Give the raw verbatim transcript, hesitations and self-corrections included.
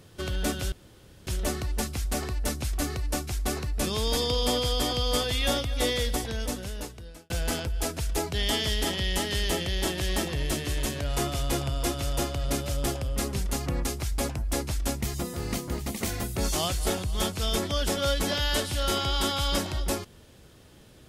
Arcodnak a mosoly